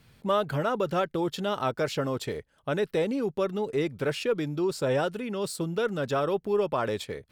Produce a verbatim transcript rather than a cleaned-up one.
માં ઘણા બધા ટોચના આકર્ષણો છે અને તેની ઉપરનું એક દૃશ્યબિંદુ સહ્યાદ્રીનો સુંદર નજારો પૂરો પાડે છે.